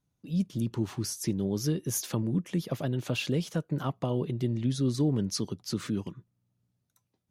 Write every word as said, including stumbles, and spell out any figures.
Myeloid-Lipofuszinose ist vermutlich auf einen verschlechterten Abbau in den Lysosomen zurückzuführen.